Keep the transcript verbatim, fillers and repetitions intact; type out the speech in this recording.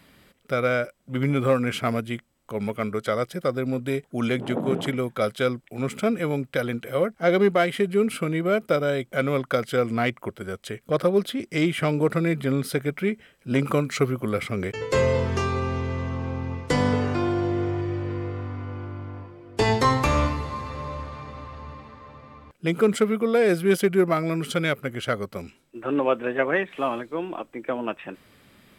তারা বিভিন্ন ধরনের সামাজিক কর্মকাণ্ড চালাচ্ছে। তাদের মধ্যে উল্লেখযোগ্য ছিল কালচারাল অনুষ্ঠান এবং ট্যালেন্ট অ্যাওয়ার্ড। আগামী বাইশে জুন শনিবার তারা অ্যানুয়াল কালচারাল নাইট করতে যাচ্ছে। কথা বলছি এই সংগঠনের জেনারেল সেক্রেটারি লিংকন শফিকুল্লাহর সঙ্গে। লিংকন শফিকুল্লাহ, এসবিএস রেডিওর বাংলা অনুষ্ঠানে আপনাকে স্বাগতম। ধন্যবাদ রেজা ভাই। আসসালামু আলাইকুম। আপনি কেমন আছেন?